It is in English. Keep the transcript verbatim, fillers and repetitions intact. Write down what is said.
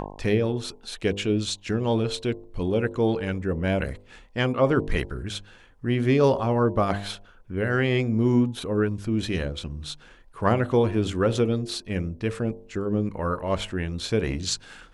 tales, sketches, journalistic, political, and dramatic, and other papers reveal Auerbach's varying moods or enthusiasms, chronicle his residence in different German or Austrian cities,